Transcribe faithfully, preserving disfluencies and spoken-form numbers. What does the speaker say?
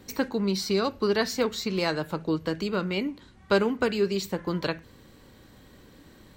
Aquesta comissió podrà ser auxiliada facultativament per un periodista contractat